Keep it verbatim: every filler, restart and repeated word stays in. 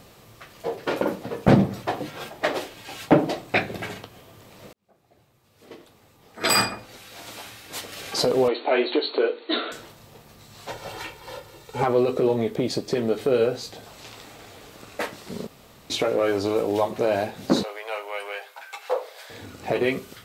So it always pays just to have a look along your piece of timber first. Straight away there's a little lump there, so we know where we're heading.